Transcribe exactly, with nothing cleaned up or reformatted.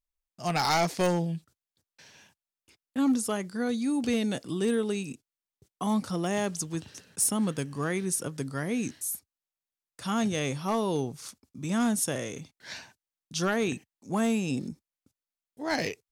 on an iPhone. And I'm just like, girl, you've been literally on collabs with some of the greatest of the greats. Kanye, Hove, Beyonce, Drake, Wayne. Right.